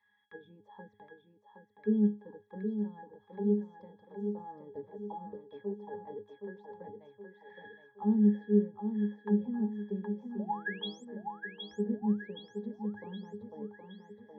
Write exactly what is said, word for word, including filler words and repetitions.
Brigitte's husband, feeling for the first time the full extent of a sorrow that had almost killed her at its first threatening. Ah, monsieur, I cannot stay to see you any longer. Permit my servants to supply my place.